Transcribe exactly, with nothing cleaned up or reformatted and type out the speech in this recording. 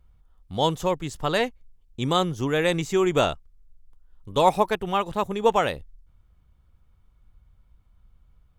মঞ্চৰ পিছফালে ইমান জোৰেৰে নিচিঞৰিবা। দৰ্শকে তোমাৰ কথা শুনিব পাৰে।